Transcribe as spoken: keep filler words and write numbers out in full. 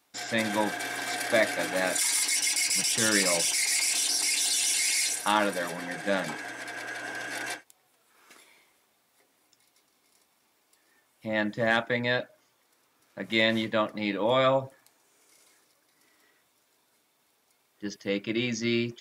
single speck of that material out of there when you're done. Hand tapping it. Again, you don't need oil. Just take it easy.